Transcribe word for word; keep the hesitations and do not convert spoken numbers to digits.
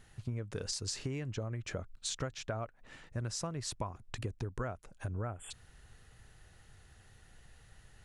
Thinking of this as he and Johnny Chuck stretched out in a sunny spot to get their breath and rest.